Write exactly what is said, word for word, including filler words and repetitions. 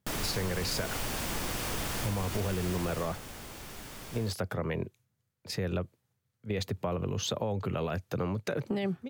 Messengerissä omaa puhelinnumeroa. Instagramin siellä viestipalvelussa on kyllä laittanut, mutta niin.